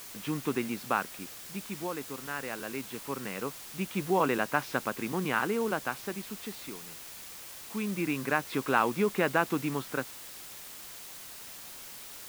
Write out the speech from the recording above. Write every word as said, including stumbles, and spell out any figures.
giunto degli sbarchi, di chi vuole tornare alla legge Fornero, di chi vuole la tassa patrimoniale o la tassa di successione. Quindi ringrazio Claudio che ha dato dimostrazione